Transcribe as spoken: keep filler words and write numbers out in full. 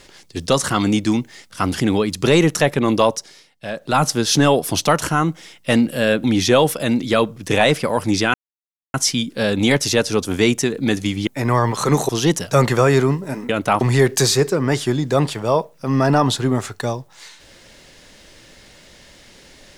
Dus dat gaan we niet doen. We gaan misschien nog wel iets breder trekken dan dat. Uh, laten we snel van start gaan. En uh, om jezelf en jouw bedrijf, jouw organisatie uh, neer te zetten, zodat we weten met wie we hier enorm genoeg wil zitten. Dankjewel Jeroen. En ja, aan tafel. Om hier te zitten met jullie, dankjewel. Uh, mijn naam is Ruben Verkuil.